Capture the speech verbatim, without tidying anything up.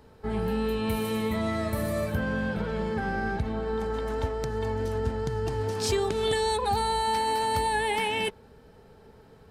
Trung